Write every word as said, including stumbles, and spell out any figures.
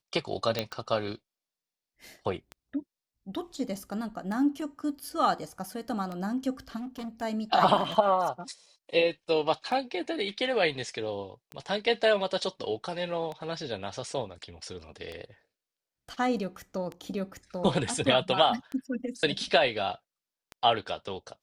結構お金かかるっぽい。ど、どっちですか？なんか南極ツアーですか？それともあの南極探検隊みたいなやつですああ、か？えーっと、まあ、探検隊で行ければいいんですけど、まあ、探検隊はまたちょっとお金の話じゃなさそうな気もするので、体力と気力と、そうですね。あと、あとは、まあ、そうで普通に機すよね。会があるかどうかっ